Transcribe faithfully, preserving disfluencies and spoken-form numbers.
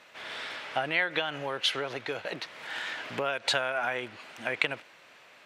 An air gun works really good, but uh, I, I can